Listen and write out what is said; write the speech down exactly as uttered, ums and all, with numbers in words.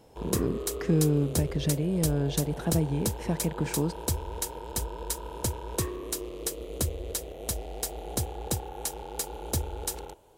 que, bah, que j'allais, euh, j'allais travailler, faire quelque chose.